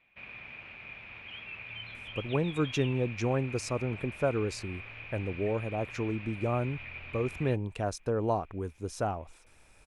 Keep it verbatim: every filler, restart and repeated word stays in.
But when Virginia joined the Southern Confederacy and the war had actually begun, both men cast their lot with the South.